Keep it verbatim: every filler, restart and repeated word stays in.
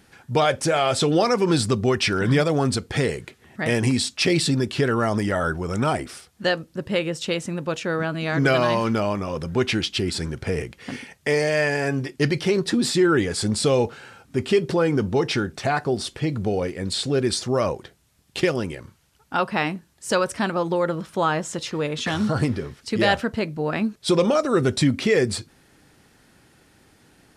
But uh, so one of them is the butcher and the other one's a pig. Right. And he's chasing the kid around the yard with a knife. The the pig is chasing the butcher around the yard no, with a knife? No, no, no. The butcher's chasing the pig. And it became too serious. And so the kid playing the butcher tackles Pig Boy and slit his throat, killing him. Okay. So it's kind of a Lord of the Flies situation. Kind of. Too yeah. bad for Pig Boy. So the mother of the two kids